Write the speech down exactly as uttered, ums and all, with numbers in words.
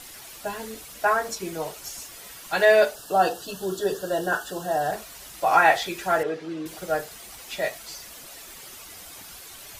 ban bantu knots. I know like people do it for their natural hair, but I actually tried it with weave because I checked